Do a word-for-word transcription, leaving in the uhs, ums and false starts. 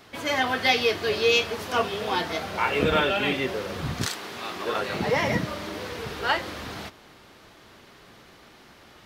ऐसे हो जाइए तो ये इसका मुंह आ जाए। हाँ इधर आ लीजिए, इधर इधर आ जाओ।